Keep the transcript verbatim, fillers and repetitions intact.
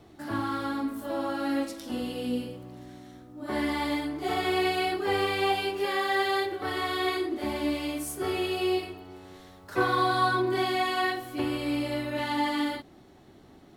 Comfort keep when they wake and when they sleep. Calm their fear and